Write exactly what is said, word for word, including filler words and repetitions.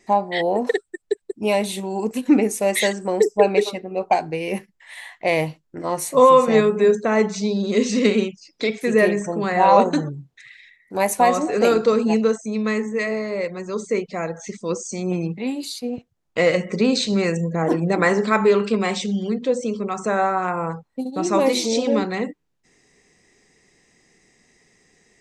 Por favor, me ajuda, abençoa essas mãos que vai mexer no meu cabelo. É, nossa, Oh, meu Deus, sinceramente, tadinha, gente. O que que fizeram fiquei isso com com ela? trauma. Mas faz Nossa, um eu- não, eu tempo tô já. rindo assim, mas é, mas eu sei, cara, que se fosse Triste. é, é triste mesmo, cara. Ainda mais o cabelo que mexe muito assim com nossa Sim, nossa autoestima, imagina. né?